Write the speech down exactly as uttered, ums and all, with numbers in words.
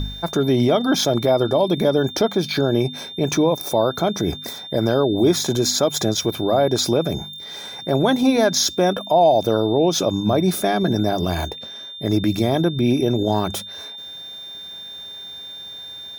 After the younger son gathered all together and took his journey into a far country, and there wasted his substance with riotous living. And when he had spent all, there arose a mighty famine in that land, and he began to be in want.